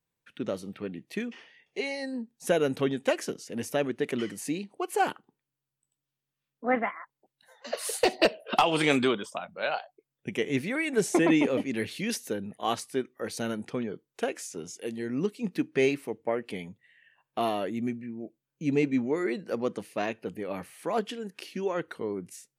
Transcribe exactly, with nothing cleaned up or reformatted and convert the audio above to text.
twenty twenty-two in San Antonio, Texas. And it's time we take a look and see what's up. What's up? I wasn't going to do it this time, but all right. Okay, if you're in the city of either Houston, Austin, or San Antonio, Texas, and you're looking to pay for parking, uh, you may be you may be worried about the fact that there are fraudulent Q R codes